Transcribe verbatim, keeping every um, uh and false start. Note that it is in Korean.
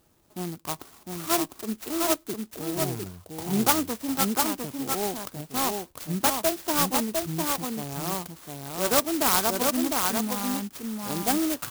그러니까 살이 좀 찐 것도 있고 건강도 생각해야 되고 그래서 금박 댄스 학원을 등록했어요. 여러분도 알아보긴 했지만 원장님이